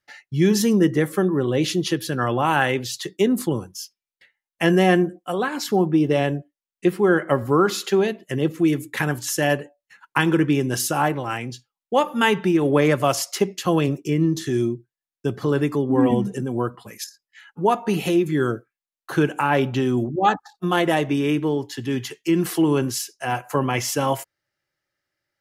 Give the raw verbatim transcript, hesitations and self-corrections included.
using the different relationships in our lives to influence. And then a last one would be then, if we're averse to it, and if we've kind of said, I'm going to be in the sidelines, what might be a way of us tiptoeing into the political world mm-hmm. in the workplace? What behavior could I do? What might I be able to do to influence uh, for myself?